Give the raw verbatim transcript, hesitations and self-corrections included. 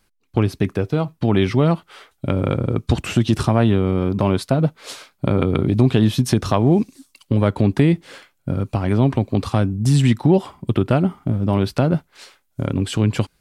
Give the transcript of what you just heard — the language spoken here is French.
pour les spectateurs, pour les joueurs, euh, pour tous ceux qui travaillent euh, dans le stade. Euh, et donc, à l'issue de ces travaux, on va compter, euh, par exemple, on comptera dix-huit cours au total euh, dans le stade, euh, donc sur une surface